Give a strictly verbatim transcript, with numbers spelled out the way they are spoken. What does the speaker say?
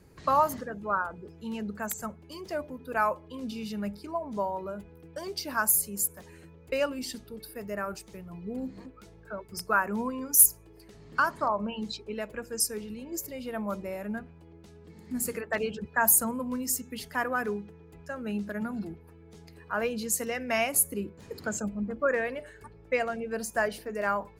pós-graduado em Educação Intercultural Indígena Quilombola, antirracista pelo Instituto Federal de Pernambuco, campus Guarulhos. Atualmente, ele é professor de Língua Estrangeira Moderna na Secretaria de Educação do município de Caruaru, também em Pernambuco. Além disso, ele é mestre em Educação Contemporânea pela Universidade Federal